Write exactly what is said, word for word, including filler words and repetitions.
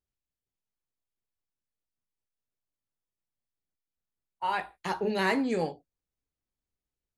Ah, ah, un año.